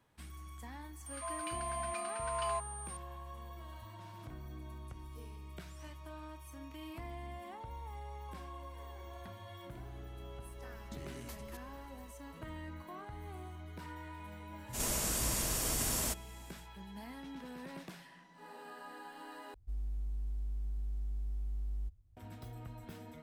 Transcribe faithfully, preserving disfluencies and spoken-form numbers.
Dance with the mirror. Her thoughts in the air. The colors of her quiet night. Remember it.